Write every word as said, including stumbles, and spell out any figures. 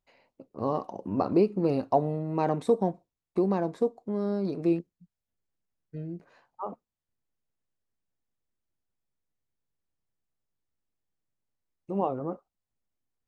Ờ, bạn biết về ông Ma Đông Súc không? Chú Ma Đông Súc, ờ, diễn viên. Ừ. Đó. Đúng rồi, đúng rồi.